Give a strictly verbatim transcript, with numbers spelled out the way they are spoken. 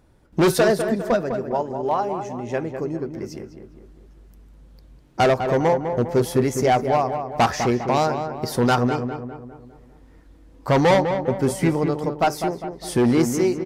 Ne serait-ce qu'une fois, elle va dire « Wallahi, je n'ai jamais connu le plaisir ». Alors comment on peut se laisser avoir par Shaitan et son armée? Comment on peut suivre notre passion, se laisser